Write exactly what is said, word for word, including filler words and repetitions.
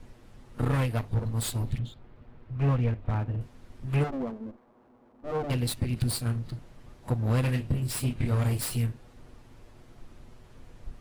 ruega por nosotros. Gloria al Padre, gloria al Hijo, gloria al Espíritu Santo, como era en el principio, ahora y siempre,